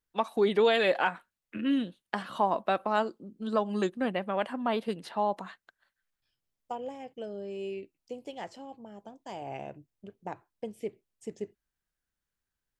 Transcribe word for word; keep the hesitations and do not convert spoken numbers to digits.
มาคุยด้วยเลยอะอะขอแบบว่าลงลึกหน่อยได้ไหมว่าทำไมถึงชอบอะตอนแรกเลยจริงๆอ่ะชอบมาตั้งแต่แบบเป็นสิบสิบสิบ